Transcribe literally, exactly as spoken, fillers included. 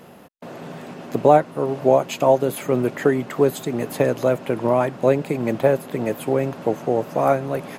The blackbird watched all this from the tree, twisting its head left and right, blinking and testing its wings before finally